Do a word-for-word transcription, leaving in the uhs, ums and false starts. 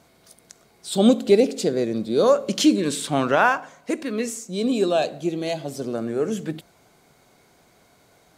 somut gerekçe verin diyor. İki gün sonra hepimiz yeni yıla girmeye hazırlanıyoruz. Bütün